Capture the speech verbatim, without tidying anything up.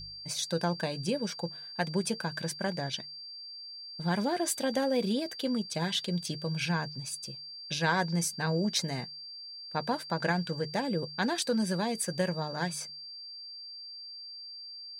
что толкает девушку от бутика к распродаже. Варвара страдала редким и тяжким типом жадности. Жадность научная. Попав по гранту в Италию, она, что называется, дорвалась.